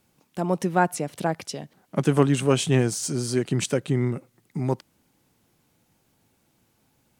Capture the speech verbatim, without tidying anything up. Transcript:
ta motywacja w trakcie. A ty wolisz właśnie z, z jakimś takim mot-